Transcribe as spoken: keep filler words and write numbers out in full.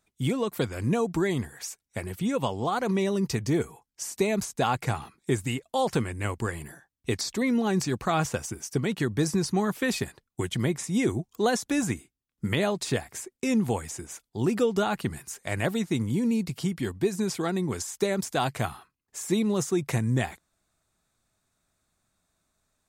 You look for the no-brainers, and if you have a lot of mailing to do, Stamps dot com is the ultimate no-brainer. It streamlines your processes to make your business more efficient, which makes you less busy. Mail checks, invoices, legal documents, and everything you need to keep your business running with Stamps dot com. Seamlessly connect.